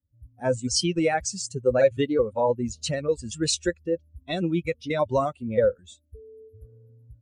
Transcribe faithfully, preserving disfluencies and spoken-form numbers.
As you see, the access to the live video of all these channels is restricted, and we get geo-blocking errors.